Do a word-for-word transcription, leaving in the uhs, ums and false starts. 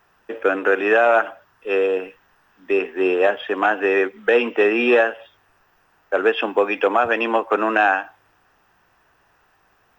Pero en realidad, eh, desde hace más de veinte días, tal vez un poquito más, venimos con una